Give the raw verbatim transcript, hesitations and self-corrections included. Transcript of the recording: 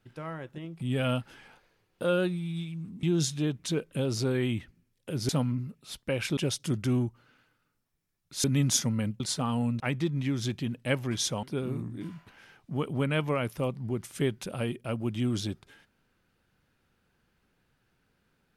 guitar, I think. Yeah. Uh, used it as a as some special just to do an instrumental sound. I didn't use it in every song. Uh, mm. w- whenever I thought would fit, I, I would use it.